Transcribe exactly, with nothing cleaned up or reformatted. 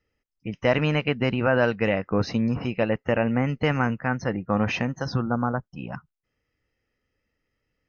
Il termine, che deriva dal greco, significa letteralmente "mancanza di conoscenza sulla malattia".